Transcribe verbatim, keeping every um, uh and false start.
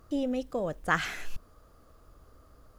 พี่ไม่โกรธจ้ะ